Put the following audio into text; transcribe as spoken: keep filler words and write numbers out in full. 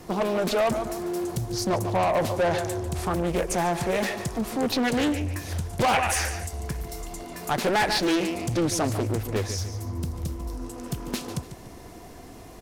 On the job, it's not part of the fun we get to have here, unfortunately, but I can actually do something with this.